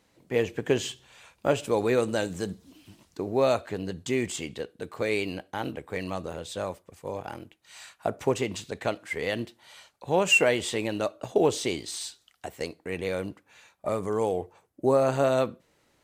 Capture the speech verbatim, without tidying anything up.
because most of all, we all know the the work and the duty that the Queen and the Queen Mother herself beforehand had put into the country. And horse racing and the horses, I think, really overall, were her